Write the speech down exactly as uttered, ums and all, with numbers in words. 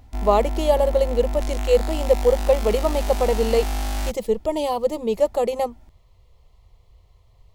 வாடிக்கையாளர்களின் விருப்பத்திற்கேற்ப இந்த பொருட்கள் வடிவமைக்கப்படவில்லை. இது விற்பனையாவது மிக கடினம்.